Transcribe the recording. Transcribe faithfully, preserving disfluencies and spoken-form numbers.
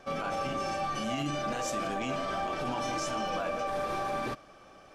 Papi, yi na Sévérine, comment on s'en bat.